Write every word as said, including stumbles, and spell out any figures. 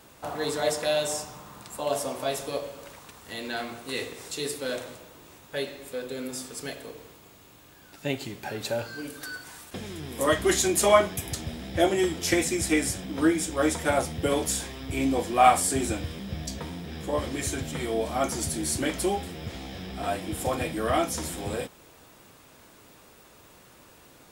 Rees Race Cars, follow us on Facebook, and um, yeah, cheers for Pete for doing this for SmackDown. Thank you, Peter. Alright, question time. How many chassis has Rees Race Cars built end of last season? Private message your answers to Smack Talk. Uh, you can find out your answers for that.